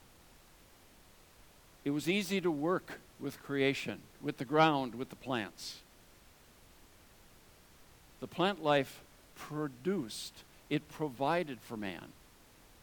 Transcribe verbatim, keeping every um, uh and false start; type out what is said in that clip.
It was easy to work with creation, with the ground, with the plants. The plant life produced, it provided for man.